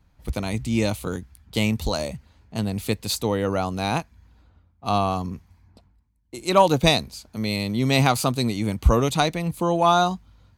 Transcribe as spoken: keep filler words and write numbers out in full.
with an idea for gameplay and then fit the story around that. Um, it, it all depends. I mean, you may have something that you've been prototyping for a while,